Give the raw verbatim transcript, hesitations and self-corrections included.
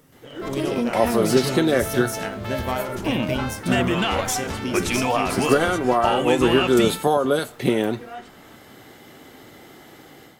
off of this connector. Hmm, maybe not, but you know how it works. The ground wire over here to this far left pin.